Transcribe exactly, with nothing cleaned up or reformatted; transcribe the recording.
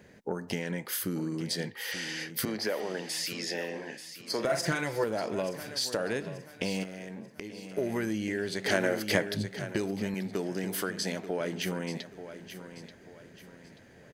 organic foods and foods that were in season. So that's kind of where that love started. And it, over the years, it kind of kept building and building. For example, I joined